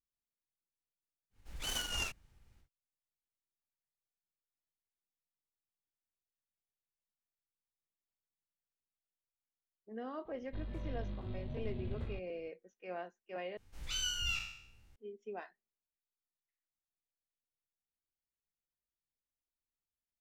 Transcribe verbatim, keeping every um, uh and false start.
No, pues yo creo que si los convence y les digo que, pues que vas, que va a ir, sí, sí van.